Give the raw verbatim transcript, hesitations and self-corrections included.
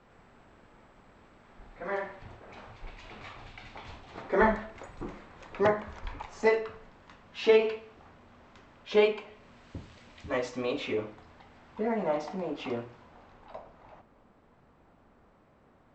Come here. Come here. Come here. Sit. Shake. Shake. Nice to meet you. Very nice to meet you.